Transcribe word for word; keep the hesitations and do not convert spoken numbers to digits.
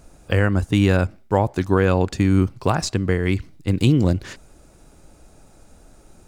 Arimathea brought the Grail to Glastonbury in England.